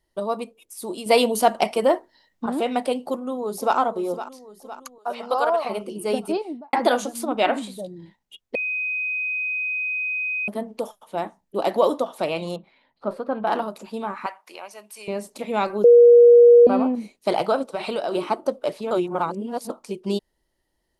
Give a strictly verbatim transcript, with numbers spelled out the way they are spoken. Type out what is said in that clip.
اللي هو بتسوقي زي مسابقة كده. مم. حرفيا مكان كله سباق عربيات. بحب اجرب الحاجات اللي زي ده دي. فين بقى؟ حتى لو ده شخص ما جميل بيعرفش يسوق، جدا. مكان تحفة واجواءه تحفة يعني. خاصة بقى لو هتروحي مع حد، يعني مثلا انت مثلا تروحي مع جوز، فاهمة؟ امم. فالاجواء بتبقى حلوة قوي، حتى بيبقى فيه مراعين ناس الاتنين.